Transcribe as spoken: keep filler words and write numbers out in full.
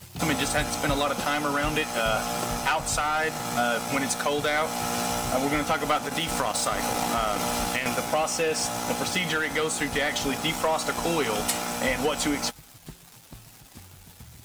I just had to spend a lot of time around it uh, outside uh, when it's cold out. Uh, we're going to talk about the defrost cycle uh, and the process, the procedure it goes through to actually defrost a coil and what to expect.